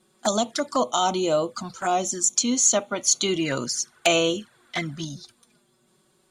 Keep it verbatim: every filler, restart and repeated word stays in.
Electrical Audio comprises two separate studios, A and B.